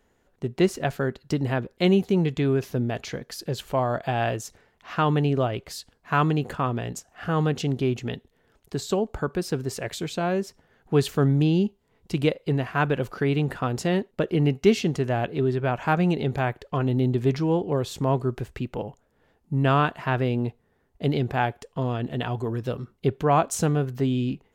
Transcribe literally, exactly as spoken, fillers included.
that this effort didn't have anything to do with the metrics as far as how many likes, how many comments, how much engagement. The sole purpose of this exercise was for me to get in the habit of creating content, but in addition to that, it was about having an impact on an individual or a small group of people, not having an impact on an algorithm. It brought some of the